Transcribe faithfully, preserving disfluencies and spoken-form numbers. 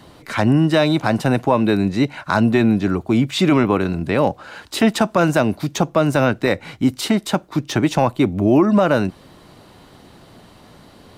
간장이 반찬에 포함되는지 안 되는지를 놓고 입씨름을 벌였는데요. 칠첩반상, 구첩반상 할 때 이 칠첩, 구첩이 정확히 뭘 말하는지